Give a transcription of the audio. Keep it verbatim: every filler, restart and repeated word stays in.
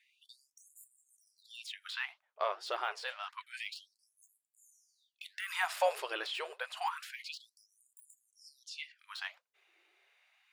til U S A, og så har han selv været på udveksling. Den her form for relation, den tror han faktisk til U S A.